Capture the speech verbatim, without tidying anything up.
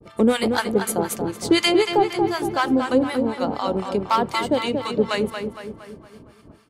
उन्होंने अंतिम सांस ली। श्रीदेवी का अंतिम संस्कार मुंबई में होगा और उनके पार्थिव शरीर को दुबई